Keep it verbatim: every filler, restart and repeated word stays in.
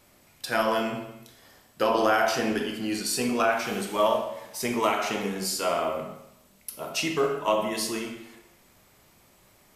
Talon, double action, but you can use a single action as well. Single action is um, uh, cheaper, obviously.